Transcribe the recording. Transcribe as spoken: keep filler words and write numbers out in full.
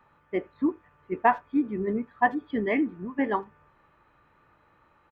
Cette soupe fait partie du menu traditionnel du Nouvel An.